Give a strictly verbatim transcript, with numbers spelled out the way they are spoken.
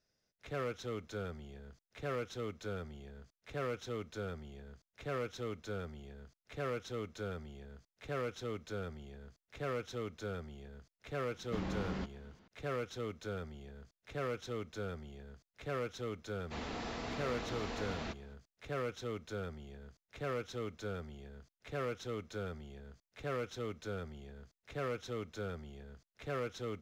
keratodermia, keratodermia, keratodermia, keratodermia, keratodermia, keratodermia, keratodermia, keratodermia, keratodermia, keratodermia, keratodermia, keratodermia, keratodermia, keratodermia, keratodermia, keratodermia, keratodermia, keratod